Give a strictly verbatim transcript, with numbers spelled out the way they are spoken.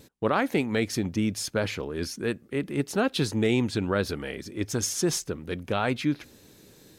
What I think makes Indeed special is that it, it's not just names and resumes. It's a system that guides you through